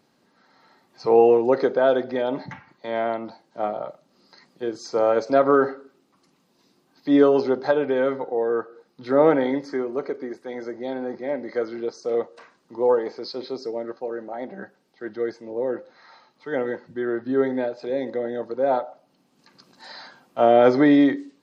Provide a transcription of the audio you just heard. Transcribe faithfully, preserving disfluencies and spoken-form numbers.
So we'll look at that again, and uh, it's uh, it's never feels repetitive or droning to look at these things again and again because they're just so glorious. It's just, just a wonderful reminder to rejoice in the Lord. So we're going to be reviewing that today and going over that. Uh, as we